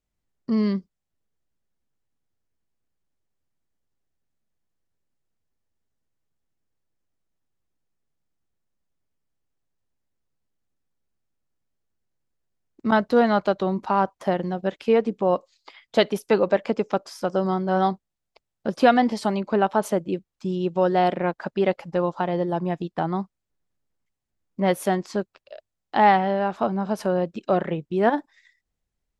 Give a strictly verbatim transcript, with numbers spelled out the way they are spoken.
Mm, ma tu hai notato un pattern? Perché io tipo, cioè ti spiego perché ti ho fatto questa domanda, no? Ultimamente sono in quella fase di, di voler capire che devo fare della mia vita, no? Nel senso che è una fa- una fase di- orribile,